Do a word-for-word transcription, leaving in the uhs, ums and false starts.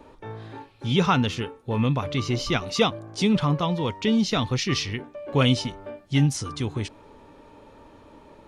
遗憾的是，我们把这些想象经常当作真相和事实，关系因此就会